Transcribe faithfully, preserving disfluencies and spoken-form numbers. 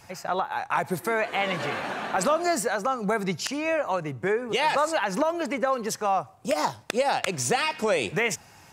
I, like, I prefer energy. As long as, as long, whether they cheer or they boo. Yes. As long as, as long as they don't just go... Yeah, yeah, exactly. This...